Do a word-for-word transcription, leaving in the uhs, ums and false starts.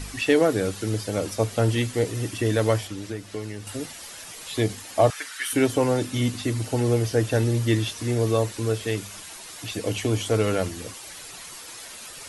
Bir şey var ya, atıyorum mesela satrancı ilk me- şeyle başladın, zevkle oynuyorsun. İşte artık bir süre sonra iyi şey, bu konuda mesela kendini geliştireyim adı altında şey, işte açılışlar öğrenme.